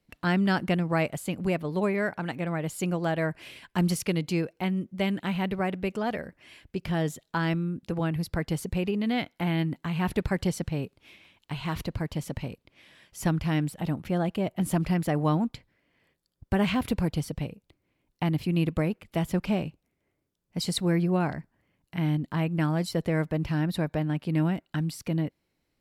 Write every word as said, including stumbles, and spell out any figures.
I'm not going to write a single, we have a lawyer. I'm not going to write a single letter. I'm just going to do, and then I had to write a big letter because I'm the one who's participating in it and I have to participate. I have to participate. Sometimes I don't feel like it and sometimes I won't, but I have to participate. And if you need a break, that's okay. That's just where you are. And I acknowledge that there have been times where I've been like, you know what, I'm just going to